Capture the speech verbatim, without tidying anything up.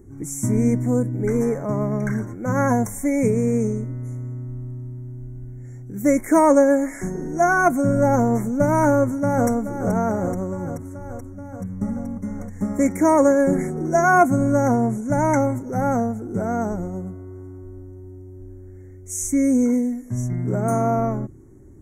but she put me on my feet. They call her love, love, love, love, love. They call her love, love, love, love, love. She is love.